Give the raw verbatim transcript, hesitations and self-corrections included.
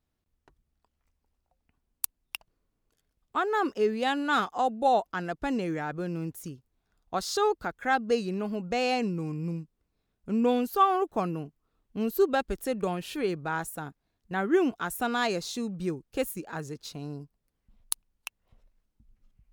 Ɔnam awia no a ɔbɔɔ anɔpa ne awiaberɛ no nti, ɔhyew kakra bɛyii ne ho bɛyɛ nnɔnnum. Nnɔnson rekɔ no, nsu bɛpete dɔnhwerew ebiasa na wim asan ayɛ hyew bio kɛsi adzekyee.